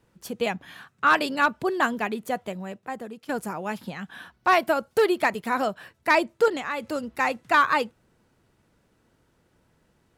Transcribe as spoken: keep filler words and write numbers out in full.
七点，阿玲啊，本人甲你接电话，拜托你扣查我行，拜托对你家己较好，该顿的爱顿，该加爱。